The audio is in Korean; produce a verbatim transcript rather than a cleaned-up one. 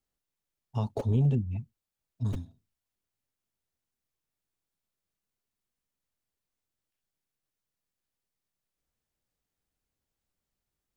아, 고민됐네. 음.